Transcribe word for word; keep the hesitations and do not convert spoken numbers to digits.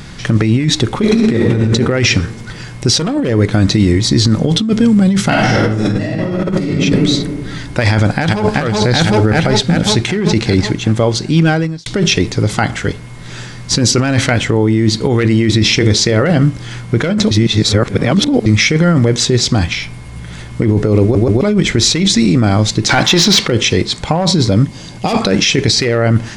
can be used to quickly build an integration. The scenario we're going to use is an automobile manufacturer with a network of dealerships. They have an ad hoc process for the replacement of security keys, which involves emailing a spreadsheet to the factory. Since the manufacturer already uses Sugar C R M, we're going to use it with the using Sugar and WebSphere Smash. We will build a workflow which receives the emails, detaches the spreadsheets, parses them, updates Sugar C R M,